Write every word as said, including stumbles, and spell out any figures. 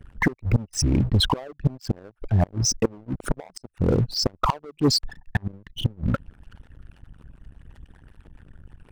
Tribisi described himself as a philosopher, psychologist, and humanist.